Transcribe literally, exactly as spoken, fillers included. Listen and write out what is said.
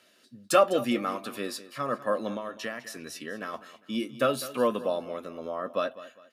double the amount of his counterpart, Lamar Jackson, this year. Now, he does throw the ball more than Lamar, but